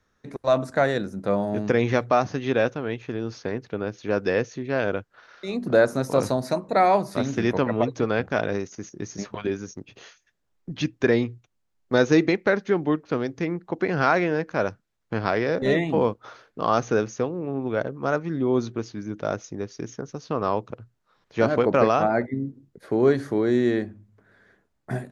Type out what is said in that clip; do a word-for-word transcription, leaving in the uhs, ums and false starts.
tem que ir lá buscar eles. E o Então, trem já passa diretamente ali no centro, né? Você já desce e já era. sim, tu desce na Pô, estação central, sim, de facilita qualquer parte. muito, né, cara, esses, esses rolês assim de, de trem. Mas aí bem perto de Hamburgo também tem Copenhague, né, cara? Copenhague é, Tem. pô, nossa, deve ser um lugar maravilhoso pra se visitar, assim, deve ser sensacional, cara. Tu já Ah, foi pra lá? Copenhague foi, foi.